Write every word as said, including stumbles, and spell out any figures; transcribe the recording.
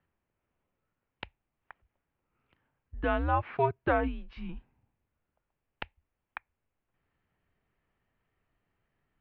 Dala fɔ ta yi dzi.